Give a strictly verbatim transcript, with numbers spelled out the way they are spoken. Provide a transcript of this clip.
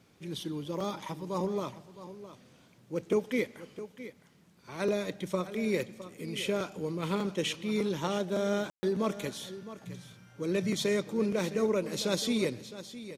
مجلس الوزراء حفظه الله والتوقيع على اتفاقية إنشاء ومهام تشكيل هذا المركز، والذي سيكون له دورا أساسيا